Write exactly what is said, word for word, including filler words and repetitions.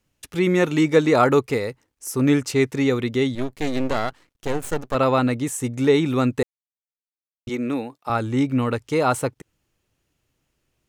Premier legally ಆಡೋಕೆ ಸುನಿಲ್ ಛೇತ್ರಿಯವ್ರಿಗೆ ಯು.ಕೆ.ಯಿಂದ ಕೆಲ್ಸದ್ ಪರವಾನಗಿ ಸಿಗ್ಲೇ ಇಲ್ವಂತೆ. ನಂಗಿನ್ನು ಆ ಲೀಗ್ ನೋಡಕ್ಕೇ ಆಸಕ್ತಿ.